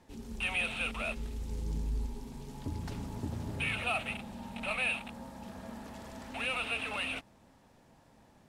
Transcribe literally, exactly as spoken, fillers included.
Give me a sit rep. Do you copy? Come in. We have a situation.